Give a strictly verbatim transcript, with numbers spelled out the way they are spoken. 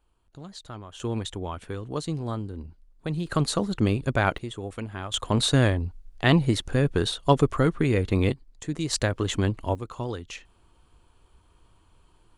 The last time I saw Mister Whitefield was in London, when he consulted me about his orphan house concern, and his purpose of appropriating it to the establishment of a college.